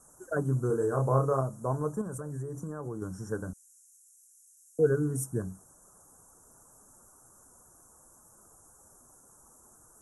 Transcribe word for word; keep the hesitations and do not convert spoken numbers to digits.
Ya gibi böyle ya. Bardağa damlatıyorsun ya sanki zeytinyağı koyuyorsun şişeden. Böyle bir viski.